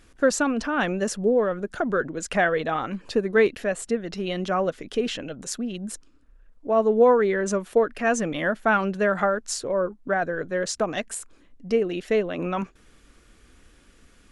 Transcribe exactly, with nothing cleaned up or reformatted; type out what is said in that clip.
For some time this war of the cupboard was carried on, to the great festivity and jollification of the Swedes, while the warriors of Fort Casimir found their hearts, or rather their stomachs, daily failing them.